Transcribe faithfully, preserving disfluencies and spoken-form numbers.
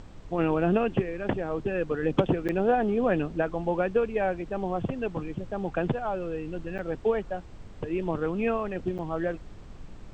Bueno, buenas noches, gracias a ustedes por el espacio que nos dan y bueno, la convocatoria que estamos haciendo porque ya estamos cansados de no tener respuesta, pedimos reuniones, fuimos a hablar